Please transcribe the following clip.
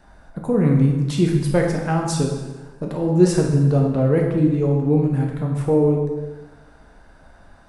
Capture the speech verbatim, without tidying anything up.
Accordingly, the chief inspector answered that all this had been done directly the old woman had come forward